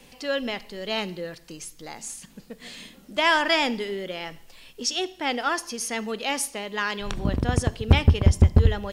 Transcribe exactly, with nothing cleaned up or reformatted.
Től, mert ő rendőrtiszt lesz. De a rendőre. És éppen azt hiszem, hogy Eszter lányom volt az, aki megkérdezte tőlem, hogy